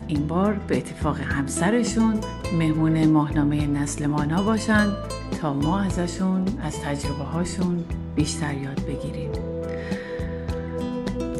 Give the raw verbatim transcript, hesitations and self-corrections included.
این بار به اتفاق همسرشون مهمون ماهنامه نسل مانا باشن تا ما ازشون از تجربه هاشون بیشتر یاد بگیریم.